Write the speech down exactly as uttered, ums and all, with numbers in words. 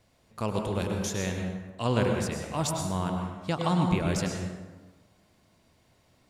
kalvotulehdukseen, allergiseen astmaan ja ampiaisen